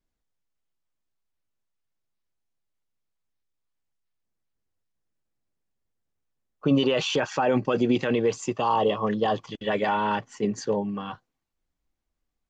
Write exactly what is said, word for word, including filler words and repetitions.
Quindi riesci a fare un po' di vita universitaria con gli altri ragazzi, insomma.